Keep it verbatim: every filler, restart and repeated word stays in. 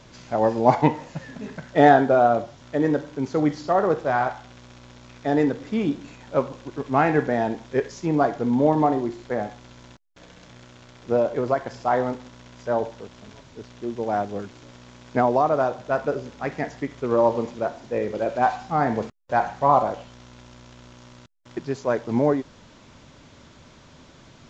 however long. and uh, and in the and so we started with that, and in the peak of Reminder Band, it seemed like the more money we spent, the it was like a silent salesperson, this Google AdWords. Now a lot of that that doesn't I can't speak to the relevance of that today, but at that time with that product, it's just like the more you